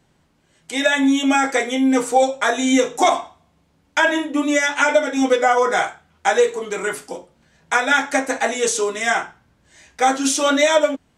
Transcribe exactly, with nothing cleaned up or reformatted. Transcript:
kila nyima ka nyinne fo aliye ko anin dunia adama dingo be dawoda alaykum birrifq ala kata aliye soneya katu soneya